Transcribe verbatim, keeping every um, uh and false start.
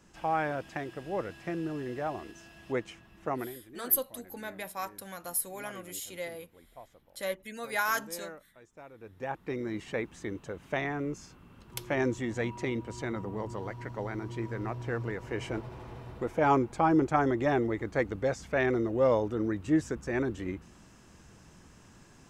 Non so tu come abbia fatto, ma da sola non riuscirei. C'è il primo viaggio. Fans use eighteen percent of the world's electrical energy. They're not terribly efficient. We found time and time again we could take the best fan in the world and reduce its energy